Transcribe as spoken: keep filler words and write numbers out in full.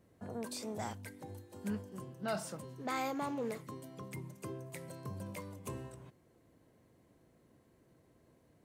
bunun içinde. Nasıl? Ben yemem bunu.